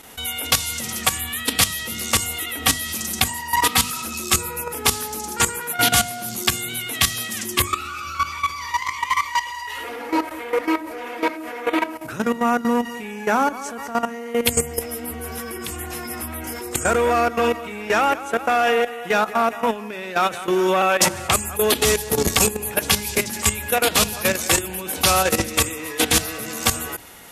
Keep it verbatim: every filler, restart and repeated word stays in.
घर वालों की याद सताए, घर वालों की याद सताए या आंखों में आंसू आए, हमको देखो घूम घटी के पीकर हम कैसे मुस्काए।